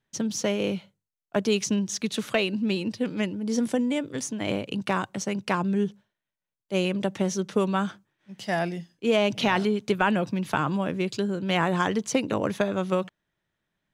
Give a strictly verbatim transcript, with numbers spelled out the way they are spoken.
som sagde, og det er ikke sådan skizofrent ment, men, men ligesom fornemmelsen af en, ga, altså en gammel dame, der passede på mig. En kærlig. Ja, en kærlig. Ja. Det var nok min farmor i virkeligheden, men jeg har aldrig tænkt over det, før jeg var voksen.